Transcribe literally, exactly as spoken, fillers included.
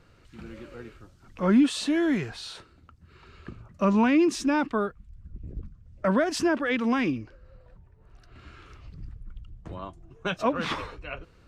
You better get ready for... Are you serious? A lane snapper, a red snapper ate a lane. Wow. That's oh. crazy.